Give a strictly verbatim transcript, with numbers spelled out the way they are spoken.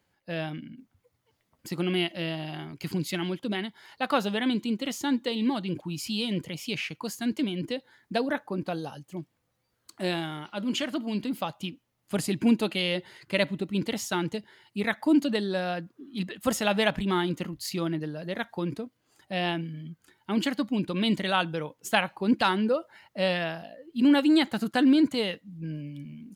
ehm, secondo me eh, che funziona molto bene. La cosa veramente interessante è il modo in cui si entra e si esce costantemente da un racconto all'altro. Eh, ad un certo punto, infatti, forse il punto che, che reputo più interessante, il racconto del... Il, forse la vera prima interruzione del, del racconto, ehm, a un certo punto, mentre l'albero sta raccontando, eh, in una vignetta totalmente mh,